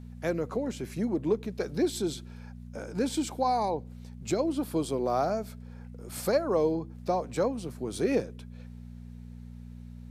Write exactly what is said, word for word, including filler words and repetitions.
And of course, if you would look at that, this is, uh, this is while Joseph was alive, Pharaoh thought Joseph was it.